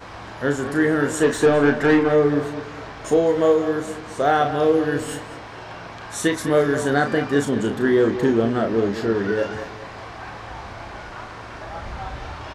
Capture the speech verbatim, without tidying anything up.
There's the three hundred six cylinder, three motors, four motors, five motors, six motors, and I think this one's a three oh two. I'm not really sure yet.